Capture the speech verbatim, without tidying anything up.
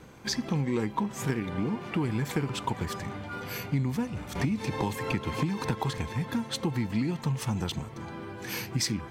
τον λαϊκό θρύλο του ελεύθερου σκοπευτή. Η νουβέλα αυτή τυπώθηκε το χίλια οκτακόσια δέκα στο βιβλίο των φαντασμάτων. Η